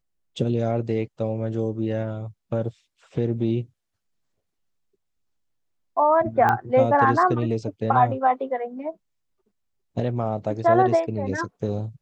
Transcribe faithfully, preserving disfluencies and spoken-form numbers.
चल यार देखता हूँ मैं जो भी है, पर फिर भी और क्या, माँ के लेकर साथ आना, रिस्क नहीं ले मस्त सकते ना। पार्टी वार्टी करेंगे। अरे माता के साथ चलो रिस्क देख नहीं ले लेना। सकते।